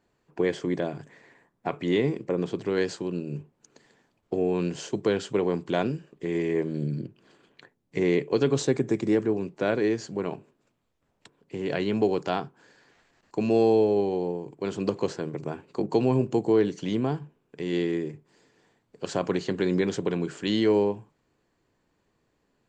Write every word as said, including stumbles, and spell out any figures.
Puedes subir a, a pie. Para nosotros es un, un súper, súper buen plan. Eh, eh, otra cosa que te quería preguntar es, bueno, eh, ahí en Bogotá, ¿cómo, bueno, son dos cosas en verdad. ¿Cómo, cómo es un poco el clima? Eh, o sea, por ejemplo, en invierno se pone muy frío.